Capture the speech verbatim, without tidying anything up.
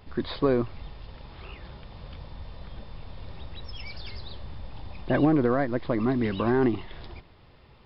Secret Slough. That one to the right looks like it might be a brownie.